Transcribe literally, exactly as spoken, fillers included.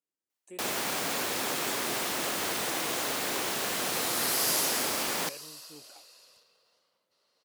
local.